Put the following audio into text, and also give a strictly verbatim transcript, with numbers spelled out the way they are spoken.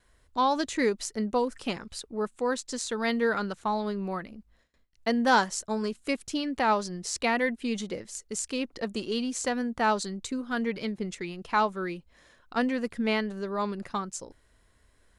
All the troops in both camps were forced to surrender on the following morning, and thus only fifteen thousand scattered fugitives escaped of the eighty-seven thousand two hundred infantry and cavalry under the command of the Roman consul.